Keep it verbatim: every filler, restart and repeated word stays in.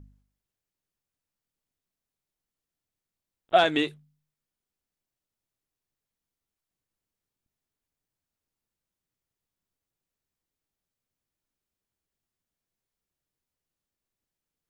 Ah, mais